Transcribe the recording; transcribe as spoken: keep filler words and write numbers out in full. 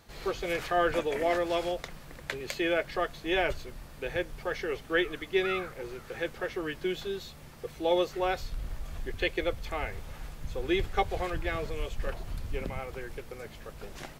person in charge of the water level. And you see that truck's, yeah, it's, the head pressure is great in the beginning. As it, the head pressure reduces, the flow is less, you're taking up time. So leave a couple hundred gallons in those trucks, get them out of there, get the next truck in.